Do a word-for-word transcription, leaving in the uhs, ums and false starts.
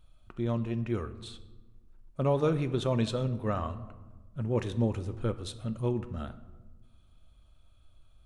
beyond endurance. And although he was on his own ground, and what is more to the purpose, an old man,